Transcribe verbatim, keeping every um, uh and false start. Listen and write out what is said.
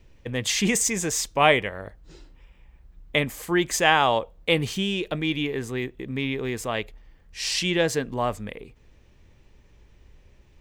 and then she sees a spider and freaks out, and he immediately immediately is like, she doesn't love me.